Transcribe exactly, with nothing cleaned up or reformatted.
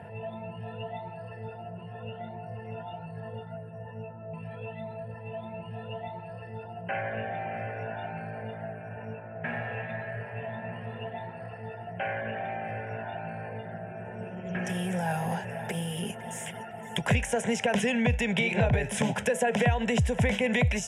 Du kriegst das nicht ganz hin mit dem Gegnerbezug. Deshalb wär um dich zu ficken wirklich